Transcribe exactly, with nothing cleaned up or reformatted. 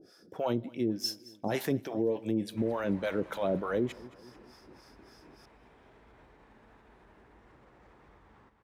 point is, I think the world needs more and better collaboration.